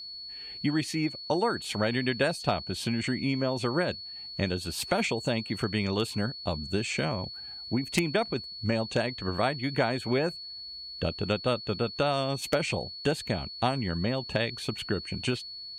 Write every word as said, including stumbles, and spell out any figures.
You receive alerts right on your desktop as soon as your emails are read. And as a special thank you for being a listener of this show, we've teamed up with MailTag to provide you guys with da da da da da da da special discount on your MailTag subscription. Just